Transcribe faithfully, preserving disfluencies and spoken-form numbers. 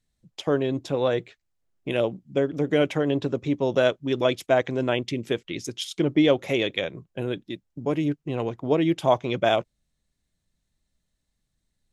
turn into like, you know, they're they're going to turn into the people that we liked back in the nineteen fifties. It's just going to be okay again. And it, it, what are you, you know, like, what are you talking about?